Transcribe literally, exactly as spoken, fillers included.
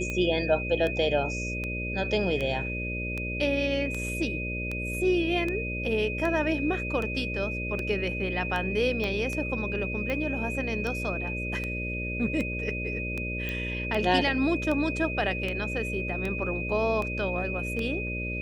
siguen los peloteros? No tengo idea. Eh, sí, siguen eh, cada vez más cortitos, porque desde la pandemia y eso es como que los cumpleaños los hacen en dos horas. ¿Viste? Alquilan claro. muchos, muchos para que, no sé si también por un costo o algo así,